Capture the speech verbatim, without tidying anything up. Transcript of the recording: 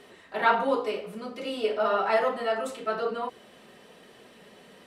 работы внутри аэробной нагрузки подобного